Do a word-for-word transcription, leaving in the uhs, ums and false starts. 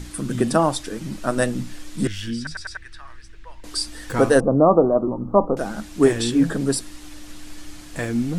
from the guitar string, and then you use the guitar as the box. K. But there's another level on top of that, which L. you can... Res- M.